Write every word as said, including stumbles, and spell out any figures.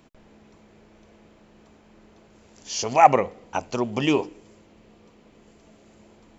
швабру отрублю